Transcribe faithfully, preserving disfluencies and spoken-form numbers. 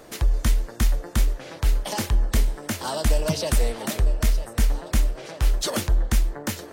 Abagabo bashatse